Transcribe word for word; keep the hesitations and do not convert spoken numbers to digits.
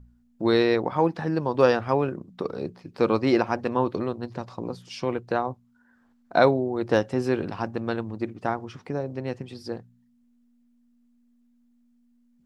و- وحاول تحل الموضوع، يعني حاول ت- تراضيه لحد ما، وتقول له ان انت هتخلص له الشغل بتاعه، او تعتذر لحد ما للمدير بتاعك، وشوف كده الدنيا هتمشي ازاي.